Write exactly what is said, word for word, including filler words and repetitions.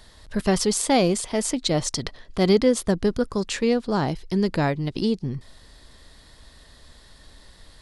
Professor Sayce has suggested that it is the biblical tree of life in the Garden of Eden.